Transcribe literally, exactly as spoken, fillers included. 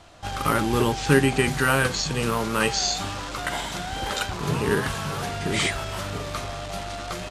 Our little thirty gig drive sitting all nice in here.